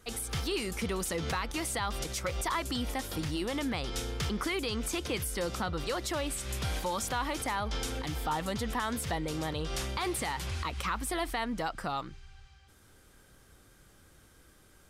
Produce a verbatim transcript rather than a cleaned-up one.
You could also bag yourself a trip to Ibiza for you and a mate, including tickets to a club of your choice, four-star hotel, and five hundred pounds spending money. Enter at capital f m dot com.